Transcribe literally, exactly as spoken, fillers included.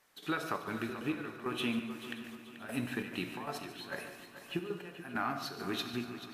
plus of n, because we are approaching uh, infinity positive side, you will get an answer which will be